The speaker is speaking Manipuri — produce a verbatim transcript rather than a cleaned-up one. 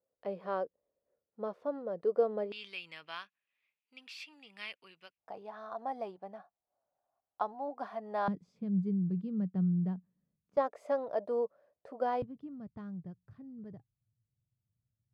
ꯑꯩꯍꯥꯛ ꯃꯐꯝ ꯑꯗꯨꯒ ꯃꯔꯤ ꯂꯩꯅꯕ ꯅꯤꯡꯁꯤꯡꯅꯤꯡꯉꯥꯏ ꯑꯣꯏꯕ ꯀꯌꯥ ꯑꯃ ꯂꯩꯕꯅ ꯑꯃꯨꯛ ꯍꯟꯅ ꯁꯦꯝꯖꯤꯟꯕꯒꯤ ꯃꯇꯝꯗ ꯆꯥꯛꯁꯪ ꯑꯗꯨ ꯊꯨꯒꯥꯏꯕꯒꯤ ꯃꯇꯥꯡꯗ ꯈꯟꯕꯗ